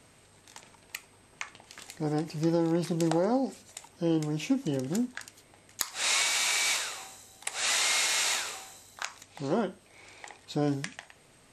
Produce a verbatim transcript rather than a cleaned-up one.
go back together reasonably well, and we should be able to. Alright, so